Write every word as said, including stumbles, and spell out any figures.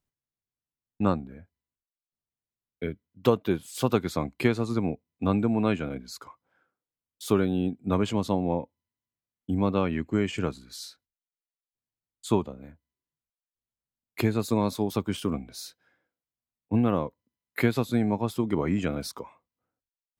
なんで？え、だって佐竹さん警察でも何でもないじゃないですか。それに鍋島さんは未だ行方知らずです。そうだね。警察が捜索しとるんです。ほんなら警察に任せておけばいいじゃないですか。